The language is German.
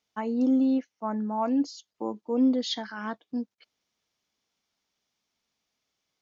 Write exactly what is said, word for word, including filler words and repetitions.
Aili von Mons, burgundischer Rat und